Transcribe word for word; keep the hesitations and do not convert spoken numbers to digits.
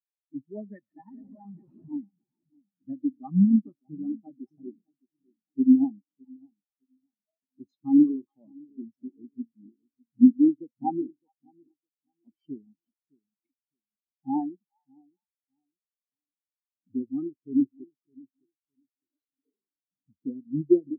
It was at that point of time that the government of Sri Lanka decided to launch its final call against the A P P and against the family of Sri Lanka. And the one famous their leader, the